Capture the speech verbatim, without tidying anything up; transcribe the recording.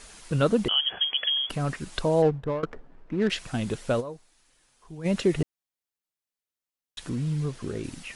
Another day encountered a tall, dark, fierce kind of fellow, who answered his scream of rage.